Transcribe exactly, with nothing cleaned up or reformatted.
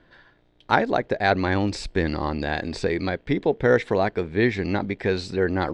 I'd like to add my own spin on that and say, my people perish for lack of vision, not because they're not